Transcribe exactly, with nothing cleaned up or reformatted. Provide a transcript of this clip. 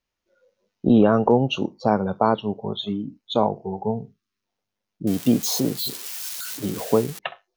义安公主嫁给了八柱国之一赵国公李泌次子李辉。